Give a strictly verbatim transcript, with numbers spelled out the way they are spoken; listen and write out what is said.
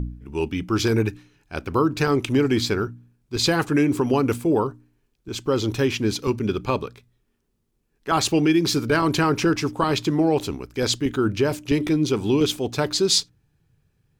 It will be presented at the Birdtown Community Center this afternoon from one to four. This presentation is open to the public. Gospel meetings at the Downtown Church of Christ in Morrilton with guest speaker Jeff Jenkins of Louisville, Texas.